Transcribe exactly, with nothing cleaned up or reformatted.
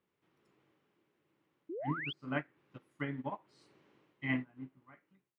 I need to select the frameworks and I need to right click